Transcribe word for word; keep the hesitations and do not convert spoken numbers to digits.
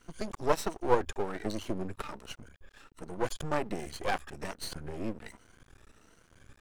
I think less of oratory as a human accomplishment for the rest of my days after that Sunday evening.